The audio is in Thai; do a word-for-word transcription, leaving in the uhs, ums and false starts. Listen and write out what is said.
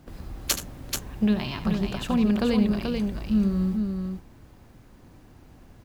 เหนื่อยอ่ะบางทีช่วงนี้มันก็เลยเหนื่อย